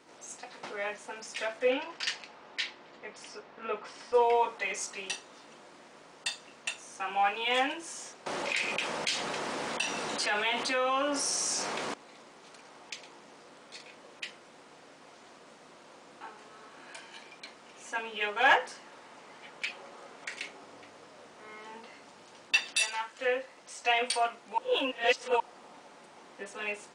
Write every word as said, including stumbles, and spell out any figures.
to add some stuffing. It looks so tasty. Some onions, tomatoes, some yogurt, and then after it's time for boiling. This one is